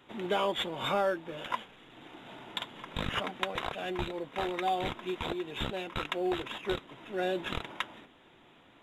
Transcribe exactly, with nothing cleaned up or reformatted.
come down so hard that at some point in time you go to pull it out, you can either snap the bolt or strip the threads.